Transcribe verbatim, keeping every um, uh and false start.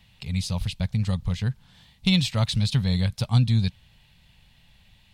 any self-respecting drug pusher, he instructs Mister Vega to undo the